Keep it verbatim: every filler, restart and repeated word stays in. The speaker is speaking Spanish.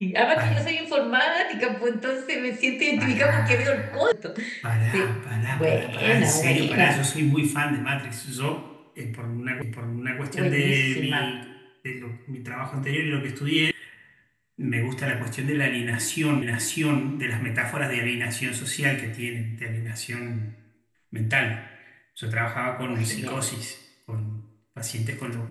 Y además que yo soy informática, pues entonces me siento identificada porque veo el Pará, código. pará, Sí, pará, pará, pará, en buena, serio, pará, yo buena, soy muy fan de Matrix. Yo, eh, por una, por una cuestión de buenísima. mi, de lo- mi trabajo anterior y lo que estudié, me gusta la cuestión de la alienación, alienación, de las metáforas de alienación social que tienen, de alienación mental. Yo trabajaba Oh, con genial. psicosis, con pacientes con